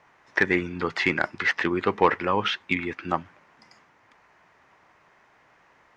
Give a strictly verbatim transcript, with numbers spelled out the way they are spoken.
Oeste de Indochina, distribuido por Laos y Vietnam.